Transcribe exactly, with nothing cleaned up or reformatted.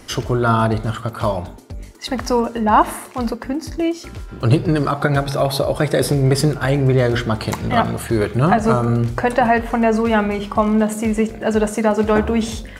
schokoladig nach Kakao. Es schmeckt so laff und so künstlich. Und hinten im Abgang habe ich es auch so, auch recht, da ist ein bisschen eigenwilliger Geschmack hinten ja. dran geführt. Ne? Also ähm, könnte halt von der Sojamilch kommen, dass die sich, also dass die da so doll durch